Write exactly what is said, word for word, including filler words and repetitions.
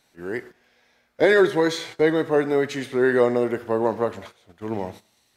Great. Anyways, boys, beg my pardon, the way cheese, but there you go, another Dick Pokemon production. So until tomorrow.